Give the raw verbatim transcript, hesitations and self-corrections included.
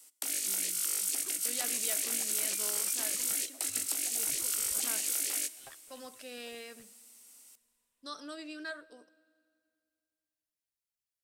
yo ya vivía con miedo, o sea, como que siento que, o sea, como que no, no viví una,